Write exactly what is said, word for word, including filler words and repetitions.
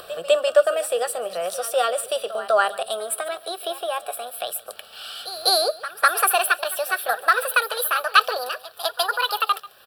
Te invito a que me sigas en mis redes sociales, fifi punto arte en Instagram y Fifi Artes en Facebook. Y vamos a hacer esta preciosa flor. Vamos a estar utilizando cartulina. Eh, tengo por aquí esta cartulina.